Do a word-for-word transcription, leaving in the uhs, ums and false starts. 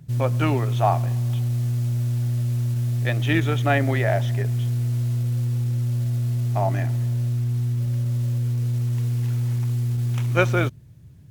but doers of it. In Jesus' name we ask it. Amen. This is